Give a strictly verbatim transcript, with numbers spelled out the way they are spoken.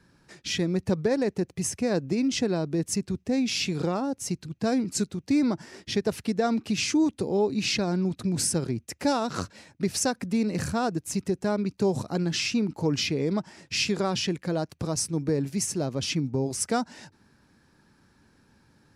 שמטבלת את פסקי הדין שלה בציטוטי שירה, ציטוטים, ציטוטים שתפקידם קישוט או הישענות מוסרית. כך, בפסק דין אחד ציטטה מתוך אנשים כלשהם שירה של כלת פרס נובל ויסלבה שימבורסקה,